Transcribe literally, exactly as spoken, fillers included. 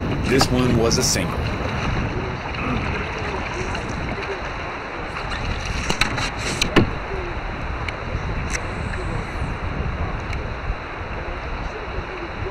This one was a single.